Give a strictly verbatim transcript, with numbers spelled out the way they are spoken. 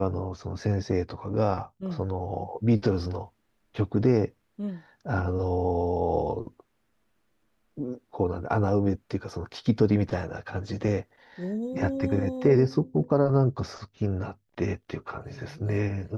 あの、その先生とかが、うん、その、ビートルズの曲で、うん、あのーこうなんだ、穴埋めっていうか、その聞き取りみたいな感じでやってくれて、で、おー、そこからなんか好きになってっていう感じですね。